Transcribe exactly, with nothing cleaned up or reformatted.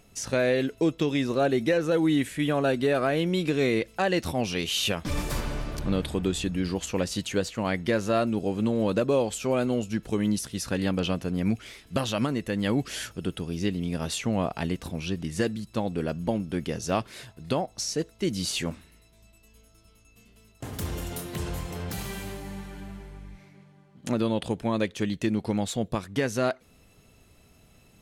Israël autorisera les Gazaouis fuyant la guerre à émigrer à l'étranger. Notre dossier du jour sur la situation à Gaza. Nous revenons d'abord sur l'annonce du Premier ministre israélien Benjamin Netanyahou d'autoriser l'immigration à l'étranger des habitants de la bande de Gaza dans cette édition. Dans notre point d'actualité, nous commençons par Gaza.